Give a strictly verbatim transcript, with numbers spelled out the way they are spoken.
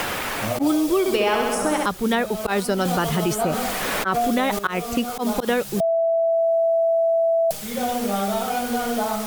কোনবোৰ বেয়া উৎসই আপোনাৰ উপাৰ্জনত বাধা দিছে? আপোনাৰ আৰ্থিক সম্পদৰ